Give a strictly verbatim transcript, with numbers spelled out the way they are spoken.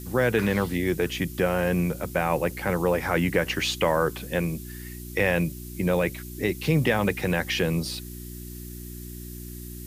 read an interview that you'd done about like kind of really how you got your start, and and you know, like it came down to connections.